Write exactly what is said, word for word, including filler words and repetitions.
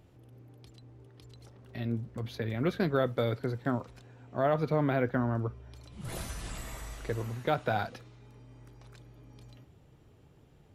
and obsidian. I'm just gonna grab both because I can't. Right off the top of my head, I can't remember. Okay, but we've got that.